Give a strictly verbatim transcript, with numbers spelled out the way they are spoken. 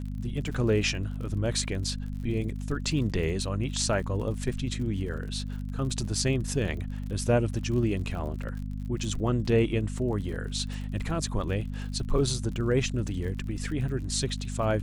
the intercalation of the Mexicans being thirteen days on each cycle of fifty-two years comes to the same thing as that of the Julian calendar, which is one day in four years, and consequently supposes the duration of the year to be three hundred sixty-five